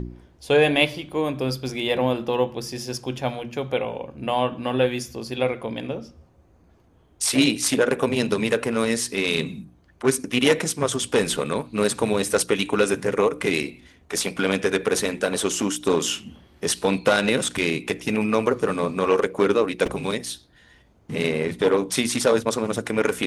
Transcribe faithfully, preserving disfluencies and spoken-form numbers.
Soy de México, entonces pues Guillermo del Toro pues sí se escucha mucho, pero no, no la he visto. ¿Sí la recomiendas? Sí, sí la recomiendo. Mira que no es, eh, pues diría que es más suspenso, ¿no? No es como estas películas de terror que, que simplemente te presentan esos sustos espontáneos que, que tiene un nombre, pero no, no lo recuerdo ahorita cómo es. Eh, pero sí, sí sabes más o menos a qué me refiero.